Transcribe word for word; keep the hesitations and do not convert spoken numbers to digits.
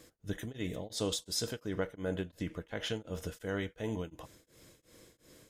The committee also specifically recommended the protection of the fairy penguin population.